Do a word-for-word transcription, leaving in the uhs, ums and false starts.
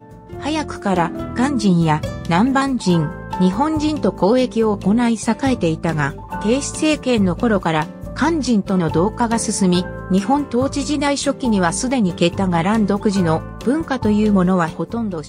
早くから漢人や南蛮人、日本人と交易を行い栄えていたが、慶氏政権の頃から漢人との同化が進み、日本統治時代初期にはすでにケタガラン独自の文化というものはほとんど